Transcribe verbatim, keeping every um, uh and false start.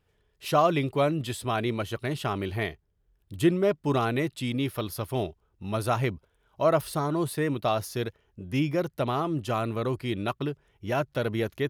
Shaolinquan جسمانی مشقیں شامل ہیں، جن میں پرانے چینی فلسفوں، مذاہب اور افسانوں سے متاثر دیگر تمام جانوروں کی نقل یا تربیت کے